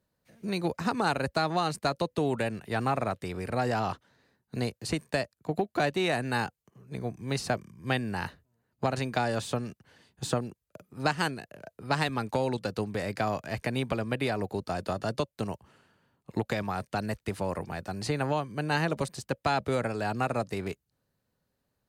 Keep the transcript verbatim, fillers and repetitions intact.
niin kuin hämärretään vaan sitä totuuden ja narratiivin rajaa, niin sitten kun kukaan ei tiedä enää, niin kuin missä mennään, varsinkaan jos on, jos on vähän vähemmän koulutetumpi eikä ole ehkä niin paljon medialukutaitoa tai tottunut lukemaan jotain nettifoorumeita, niin siinä voi mennään helposti sitten pääpyörälle ja narratiivi